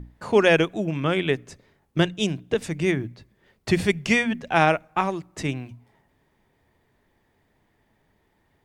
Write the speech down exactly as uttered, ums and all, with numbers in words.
människor är det omöjligt, men inte för Gud. Ty för Gud är allting